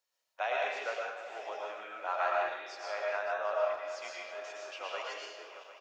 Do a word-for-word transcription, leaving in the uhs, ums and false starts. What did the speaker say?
Beide Flottenfuhren bereiteten zueinander für die südfriesische Richtung.